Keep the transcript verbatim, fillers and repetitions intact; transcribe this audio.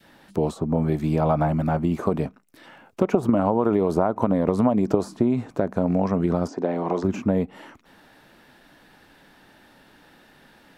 spôsobom vyvíjala najmä na východe. To, čo sme hovorili o zákonnej rozmanitosti, tak môžem vyhlásiť aj o rozličnej